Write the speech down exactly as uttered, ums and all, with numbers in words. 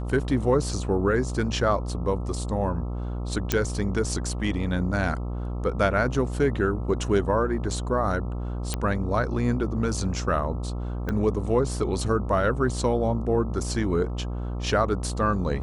Fifty voices were raised in shouts above the storm, suggesting this expedient and that, but that agile figure, which we have already described, sprang lightly into the mizzen shrouds, and with a voice that was heard by every soul on board the Sea Witch, shouted sternly,